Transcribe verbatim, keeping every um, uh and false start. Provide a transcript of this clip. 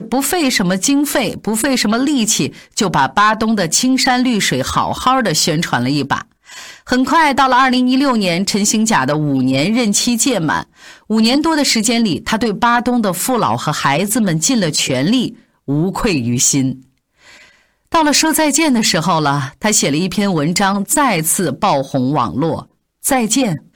不费什么经费，不费什么力气，就把巴东的青山绿水好好的宣传了一把。很快到了二零一六年，陈兴甲的五年任期届满，五年多的时间里，他对巴东的父老和孩子们尽了全力，无愧于心。到了说再见的时候了，他写了一篇文章，再次爆红网络。再见，